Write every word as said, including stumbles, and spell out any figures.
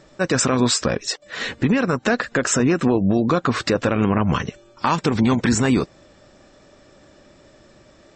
а сразу ставить. Примерно так, как советовал Булгаков в театральном романе. Автор в нем признает: